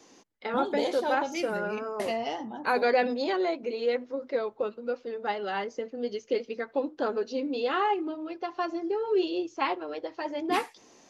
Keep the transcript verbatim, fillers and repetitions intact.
É uma Não deixa ela perturbação. viver. É, mas Agora, a minha alegria é porque eu, quando meu filho vai lá, ele sempre me diz que ele fica contando de mim. Ai, mamãe tá fazendo isso, ai, mamãe tá fazendo aquilo.